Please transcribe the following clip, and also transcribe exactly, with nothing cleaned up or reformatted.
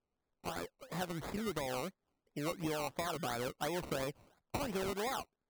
I, having seen it all, what you all thought about it, I will say, I want to go out.